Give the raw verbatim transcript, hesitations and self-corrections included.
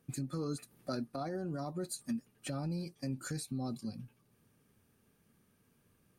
Composed by Byron Roberts and Johnny and Chris Maudling.